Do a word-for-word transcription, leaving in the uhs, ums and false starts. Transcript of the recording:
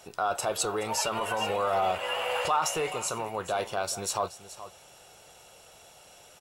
uh, types of rings. Some of them were uh, plastic and some of them were die cast, and this is how